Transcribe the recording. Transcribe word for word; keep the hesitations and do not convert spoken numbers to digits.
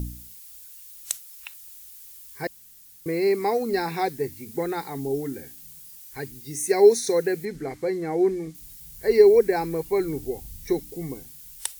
Me maunya ha de jigbona amewo le. Hadzidzi siawo sɔ ɖe Biblia ƒe nyawo nu eye wo ɖe ame ƒe luʋɔ tso ku me.